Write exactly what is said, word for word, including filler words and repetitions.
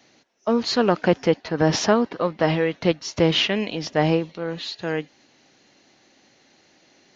Also located to the south of the heritage station is the Heber Storage.